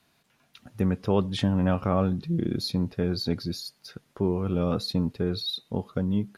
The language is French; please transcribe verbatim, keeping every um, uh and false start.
Des méthodes générales de synthèse existent pour la synthèse organique.